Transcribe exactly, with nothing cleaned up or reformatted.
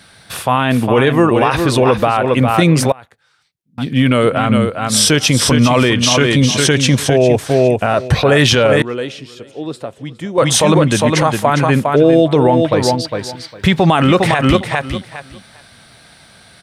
find, find whatever, whatever life is all life about, is all in about, things like, you know, um, you know um, searching, for searching knowledge, for knowledge, searching, searching, searching for, for uh, pleasure, uh, relationships, all this stuff. We do what we Solomon do what did. Solomon we try to find it in all the wrong places. People might look happy, look happy.